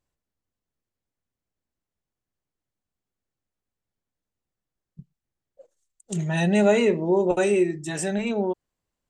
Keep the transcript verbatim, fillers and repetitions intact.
मैंने भाई वो भाई जैसे नहीं वो